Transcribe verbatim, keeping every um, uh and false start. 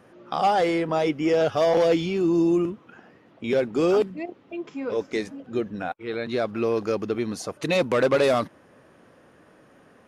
Hi, my dear. How are you? You are good? Good, thank you. Okay, good ना। जी आप लोग Abu Dhabi मुसफ़ कितने बड़े बड़े आंख